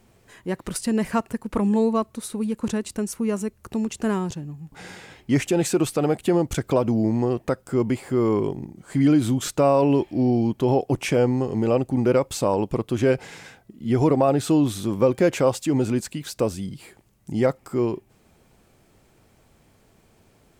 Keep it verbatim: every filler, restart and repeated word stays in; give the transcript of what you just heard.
Jak prostě nechat jako promlouvat tu svou jako řeč, ten svůj jazyk k tomu čtenáři. No. Ještě než se dostaneme k těm překladům, tak bych chvíli zůstal u toho, o čem Milan Kundera psal, protože jeho romány jsou z velké části o mezilidských vztazích. Jak